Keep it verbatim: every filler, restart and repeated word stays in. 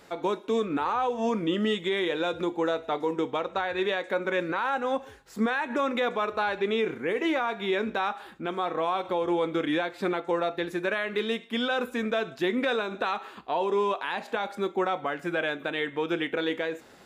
ಗೊತ್ತು, ನಾವು ನಿಮಗೆ ಎಲ್ಲದನ್ನು ಕೂಡ ತಗೊಂಡು ಬರ್ತಾ ಇದೀವಿ, ಯಾಕಂದ್ರೆ ನಾನು ಸ್ಮ್ಯಾಕ್ ಡೌನ್ಗೆ ಬರ್ತಾ ಇದ್ದೀನಿ, ರೆಡಿ ಆಗಿ ಅಂತ ನಮ್ಮ ರಾಕ್ ಅವರು ಒಂದು ರಿಯಾಕ್ಷನ್ ಕೂಡ ತಿಳಿಸಿದ್ದಾರೆ. ಅಂಡ್ ಇಲ್ಲಿ ಕಿಲ್ಲರ್ಸ್ ಇನ್ ದ ಜಂಗಲ್ ಅಂತ ಅವರು ಹ್ಯಾಶ್ ಟ್ಯಾಗ್ಸ್ ಕೂಡ ಬಳಸಿದ್ದಾರೆ ಅಂತಾನೆ ಹೇಳ್ಬಹುದು ಲಿಟ್ರಲಿ ಗೈಸ್.